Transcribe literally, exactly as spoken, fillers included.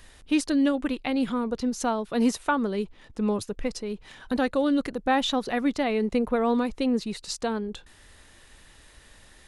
He's done nobody any harm but himself and his family, the more's the pity, and I go and look at the bare shelves every day and think where all my things used to stand.